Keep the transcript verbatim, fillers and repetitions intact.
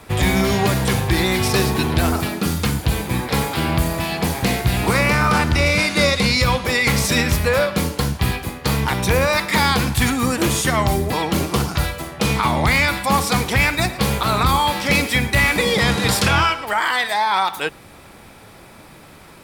Do what your big sister done. Well, I dated your big sister. I took her to the show. I went for some candy. Along came Jim Dandy and they stuck right out the